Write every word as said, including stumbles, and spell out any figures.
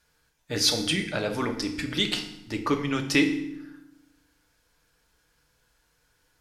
Elles sont dues à la volonté publique des communautés